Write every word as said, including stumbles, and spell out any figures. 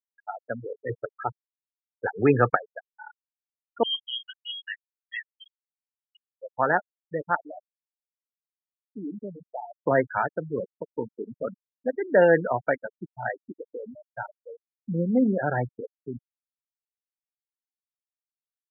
ตำรวจได้สักพักหลังวิ่งเข้าไปจับก็พอแล้วได้ภาพแล้วผู้หญิงคนหนึ่งปล่อยขาตำรวจควบคุมฝูงชนแล้วก็เดินออกไปกับผู้ชายที่จะเดินมาจากเหมือนไม่มีอะไรเกิดขึ้น